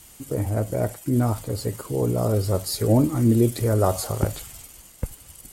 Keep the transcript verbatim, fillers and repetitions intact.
Beherbergten nach der Säkularisation ein Militärlazarett.